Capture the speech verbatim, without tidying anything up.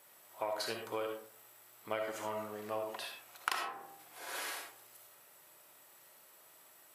aux input, microphone remote,